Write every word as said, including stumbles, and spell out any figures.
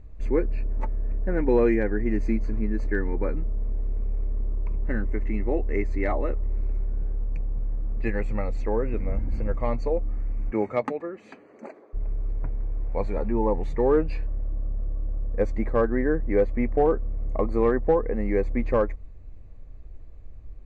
switch, and then below you have your heated seats and heated steering wheel button. one hundred fifteen volt A C outlet, generous amount of storage in the center console, dual cup holders. We've also got dual level storage, S D card reader, U S B port, auxiliary port, and a U S B charge.